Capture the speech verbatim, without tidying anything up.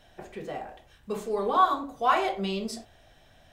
after that. Before long, quiet means